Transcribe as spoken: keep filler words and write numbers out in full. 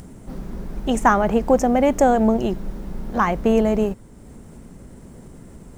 อีกสามอาทิตย์กูจะไม่ได้เจอมึงอีกหลายปีเลยดิ